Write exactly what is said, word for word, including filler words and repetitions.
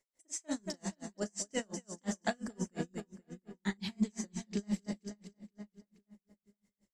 The cylinder was still as Ogilvy and Henderson had left it.